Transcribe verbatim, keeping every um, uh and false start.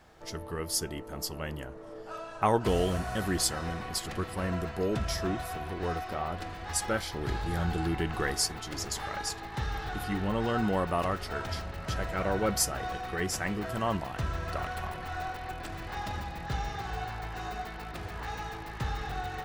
of Grove City, Pennsylvania. Our goal in every sermon is to proclaim the bold truth of the Word of God, especially the undiluted grace of Jesus Christ. If you want to learn more about our church, check out our website at grace anglican online dot com.